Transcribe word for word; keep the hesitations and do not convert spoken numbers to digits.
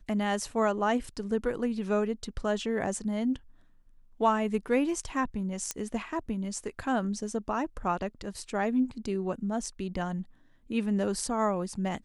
And as for a life deliberately devoted to pleasure as an end, why, the greatest happiness is the happiness that comes as a byproduct of striving to do what must be done, even though sorrow is met.